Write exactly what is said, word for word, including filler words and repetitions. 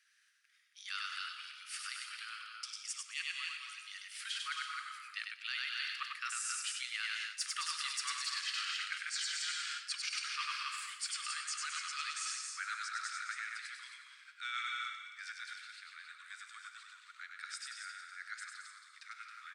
Ja, Freunde, die es noch mehr wollen, sind wir die Fischmarke, der begleitende Podcast zum Spieljahr zwanzig vierundzwanzig der Stadtliga Festspiele zum Stuttgarter fünfzehn Uhr eins. Mein Name ist Alex. Mein Name ist Axel. Herzlich willkommen. Äh, wir sind natürlich nicht alleine und wir sind heute nicht nur mit einem Gast hier. Der Gast hat eine Gitarre dabei.